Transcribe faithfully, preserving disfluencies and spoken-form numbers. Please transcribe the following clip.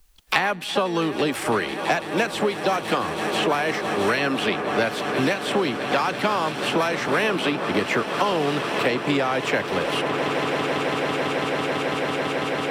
Absolutely free at netsuite.com slash Ramsey. That's netsuite.com slash Ramsey to get your own K P I checklist.